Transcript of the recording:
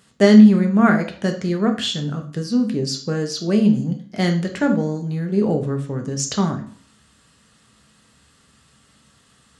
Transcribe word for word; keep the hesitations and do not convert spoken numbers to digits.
Then he remarked that the eruption of Vesuvius was waning and the trouble nearly over for this time.